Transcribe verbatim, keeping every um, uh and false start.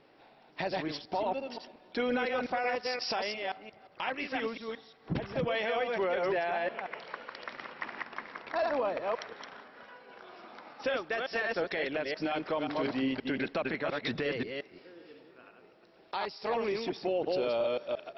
has responded to Nigel Farage saying, I refuse. That's the way how it works. That's the way. So that says, okay, let's now come to the to the topic of today. I strongly support uh,